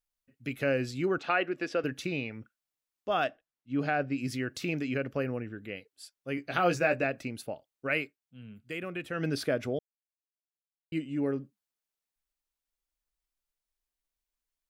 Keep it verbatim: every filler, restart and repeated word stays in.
because you were tied with this other team, but you had the easier team that you had to play in one of your games. Like, how is that that team's fault, right? Mm. They don't determine the schedule. You you are